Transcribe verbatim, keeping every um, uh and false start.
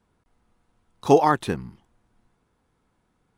coartem,